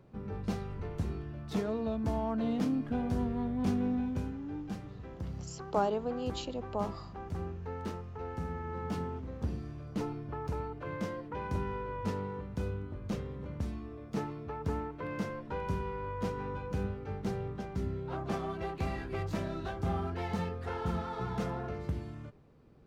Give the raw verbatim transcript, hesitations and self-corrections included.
till the morning comes. Спаривание черепах.